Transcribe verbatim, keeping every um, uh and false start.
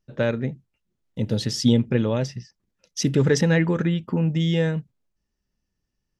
tarde, entonces siempre lo haces. Si te ofrecen algo rico un día,